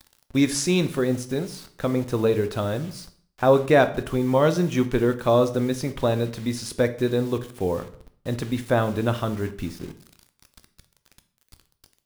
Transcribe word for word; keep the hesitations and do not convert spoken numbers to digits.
We've seen, for instance, coming to later times, how a gap between Mars and Jupiter caused a missing planet to be suspected and looked for, and to be found in a hundred pieces.